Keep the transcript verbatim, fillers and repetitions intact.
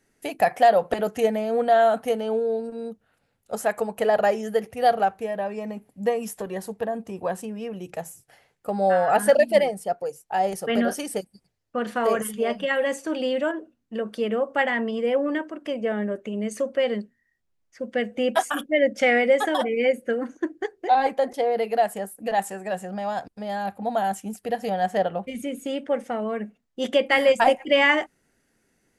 Pica, claro, pero tiene una, tiene un, o sea, como que la raíz del tirar la piedra viene de historias súper antiguas y bíblicas, como hace Ah, referencia pues a eso, pero bueno, sí, se, por favor, se, el día que se- abras tu libro, lo quiero para mí de una porque yo lo tienes súper, súper tips, súper chéveres sobre esto. ay, tan chévere, gracias, gracias, gracias, me va, me da como más inspiración hacerlo. Sí, sí, sí, por favor. ¿Y qué tal Ay, este crea?